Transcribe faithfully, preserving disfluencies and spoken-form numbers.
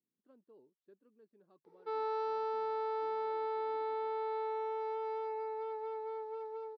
చిత్రంతో శత్రుఘ్న సిన్హా కుమారుడు